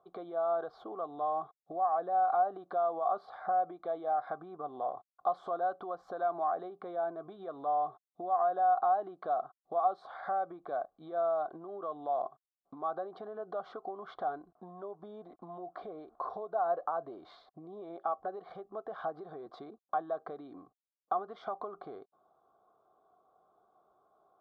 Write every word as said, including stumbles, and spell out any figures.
या रसूल अल्लाह व अला आलिका व अस्हाबिका या हबीब अल्लाह अस्सलातु वस्सलामु अलैका या नबी अल्लाह व अला आलिका व अस्हाबिका या नूर अल्लाह। মাদানী চ্যানেলের দর্শক অনুষ্ঠান নবীর মুখে খোদার আদেশ নিয়ে আপনাদের খেদমতে হাজির হয়েছি। আল্লাহ করিম আমাদের সকলকে